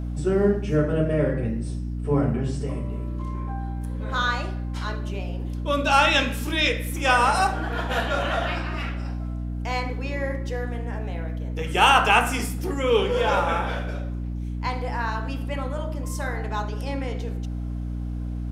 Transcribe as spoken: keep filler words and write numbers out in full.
Sir, German Americans, for understanding. Hi, I'm Jane. And I am Fritz, ja? And we're German Americans. Yeah, that is true, yeah. And uh, we've been a little concerned about the image of